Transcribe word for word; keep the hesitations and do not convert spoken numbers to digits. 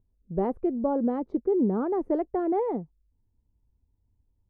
Basket பால் மேட்சுக்கு நானா select ஆனேன்?